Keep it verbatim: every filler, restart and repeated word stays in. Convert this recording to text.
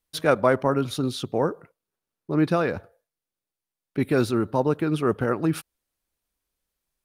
got bipartisan support? Let me tell you. Because the Republicans are apparently